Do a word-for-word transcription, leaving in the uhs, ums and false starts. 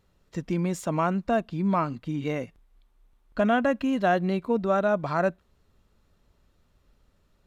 स्थिति में समानता की मांग की है। कनाडा के राजनयिकों द्वारा भारत